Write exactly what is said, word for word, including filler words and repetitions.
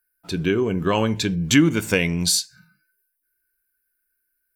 to do and growing to do the things